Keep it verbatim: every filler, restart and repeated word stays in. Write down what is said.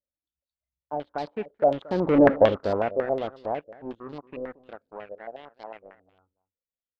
Els baixos consten d'una porta d'arc rebaixat i d'una finestra quadrada a cada banda.